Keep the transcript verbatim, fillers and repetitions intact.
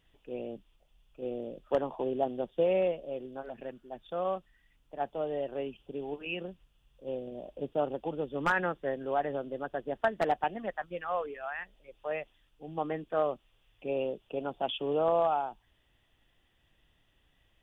que, que fueron jubilándose, él no los reemplazó, trató de redistribuir eh, esos recursos humanos en lugares donde más hacía falta. La pandemia también, obvio, ¿eh? Fue un momento que, que nos ayudó a